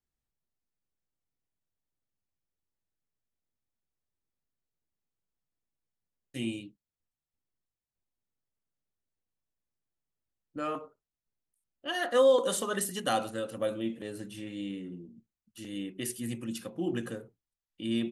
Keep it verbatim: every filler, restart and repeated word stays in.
Sim. Não. É, eu, eu sou analista de dados, né? Eu trabalho numa empresa de, de pesquisa em política pública.